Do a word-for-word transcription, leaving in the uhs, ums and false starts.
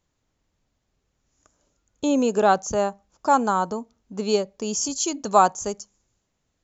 иммиграция в канаду две тысячи двадцать